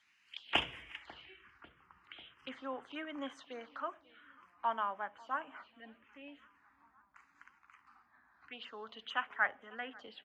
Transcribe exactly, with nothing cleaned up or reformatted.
If you're viewing this vehicle on our website, then please be sure to check out the latest